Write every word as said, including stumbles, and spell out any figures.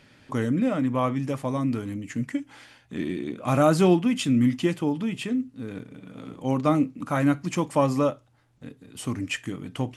önemli. Hani Babil'de falan da önemli çünkü. E, arazi olduğu için, mülkiyet olduğu için e, oradan kaynaklı çok fazla e, sorun çıkıyor ve toplum